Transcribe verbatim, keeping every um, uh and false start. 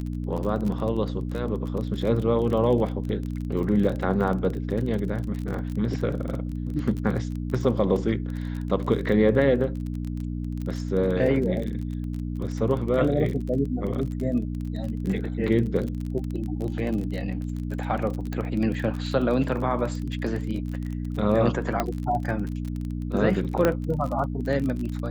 وبعد ما اخلص وبتاع ببقى خلاص مش قادر بقى اقول اروح وكده، يقولوا لي لا تعالى نلعب بدل تاني يا جدعان، ما احنا احنا لسه لسه مخلصين. طب ك- كان يا ده يا ده، بس آه، ايوه ايوه. يعني بس اروح بقى خلي بالك ايه. انت بادئ أبقى- مجهود جامد، يعني بت- بت- جدا. بتبذل مجهود جامد، يعني بتتحرك وبتروح يمين وشمال، خصوصا لو انت اربعه بس مش كذا تيم، لو انت اه تلعبوا ساعه كامله اه زي في دل... الكوره كده بعد عشر دقايق ما بنتفايق.